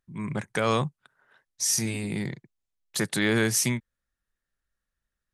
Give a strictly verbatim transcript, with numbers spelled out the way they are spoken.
mercado si, si estuviese sin